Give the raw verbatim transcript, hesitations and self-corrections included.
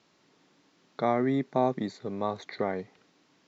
Curry Puff IS A must Try